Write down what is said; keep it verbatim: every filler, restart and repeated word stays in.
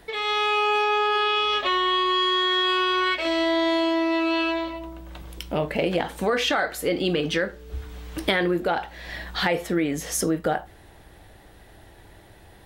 Okay, yeah, four sharps in E major, and we've got high threes, so we've got